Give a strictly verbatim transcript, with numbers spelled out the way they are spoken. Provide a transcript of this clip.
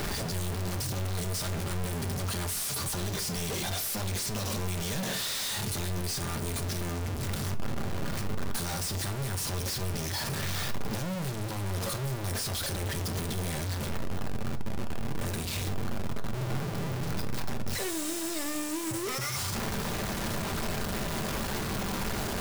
Instagram dan TikToknya Felix di at felix dot media. Kalian bisa ikutin keasikannya Felix Media, dan jangan lupa kalian like, subscribe YouTube juga ya. Dari